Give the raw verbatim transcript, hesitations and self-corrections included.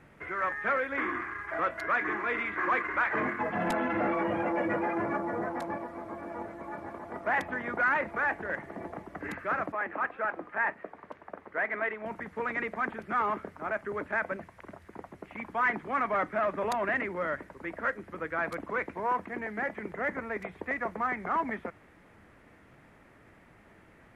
Of Terry Lee, the Dragon Lady Strikes Back. Faster, you guys, faster. We've got to find Hotshot and Pat. Dragon Lady won't be pulling any punches now, not after what's happened. She finds one of our pals alone anywhere. It'll be curtains for the guy, but quick. Oh, can imagine Dragon Lady's state of mind now, Mister